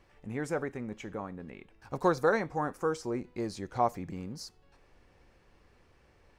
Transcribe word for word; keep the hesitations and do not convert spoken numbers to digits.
And here's everything that you're going to need. Of course, very important, firstly, is your coffee beans.